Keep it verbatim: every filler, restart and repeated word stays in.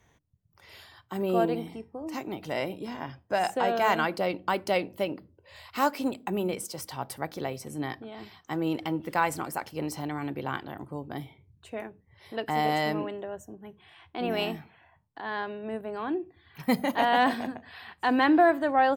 I mean, prodding people? Technically, yeah. But so, again, I don't, I don't think, how can you, I mean, it's just hard to regulate, isn't it? Yeah. I mean, and the guy's not exactly going to turn around and be like, don't record me. True. Looks um, a bit from a window or something. Anyway, yeah. um, moving on. uh, a member of the royal